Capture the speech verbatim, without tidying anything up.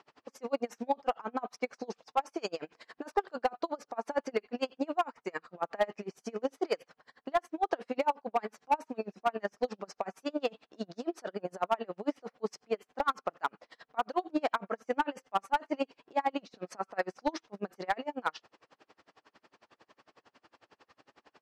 Сегодня смотр Анапских служб спасения. Насколько готовы спасатели к летней вахте? Хватает ли сил и средств? Для осмотра филиал Кубань-Спас, муниципальная служба спасения и ГИМС организовали выставку спецтранспорта. Подробнее об арсенале спасателей и о личном составе служб в материале наш.